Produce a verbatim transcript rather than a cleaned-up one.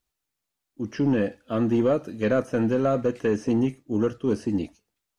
Hutsune handi bat geratzen dela bete ezinik, ulertu ezinik.